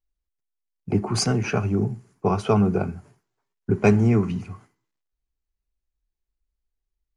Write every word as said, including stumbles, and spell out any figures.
Les coussins du chariot, pour asseoir nos dames. Le panier aux vivres.